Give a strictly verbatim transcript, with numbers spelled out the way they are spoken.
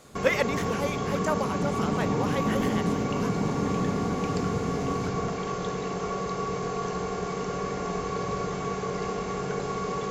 เฮ้ยอันนี้คือให้ให้เจ้าบ่าวเจ้าสาวใส่หรือว่าให้ให้แขกใส่